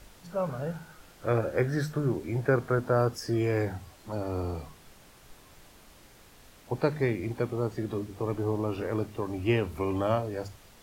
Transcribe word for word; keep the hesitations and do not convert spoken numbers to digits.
Známe. Existujú interpretácie o takej interpretácii, ktorá by hovorila, že elektrón je vlna. Ja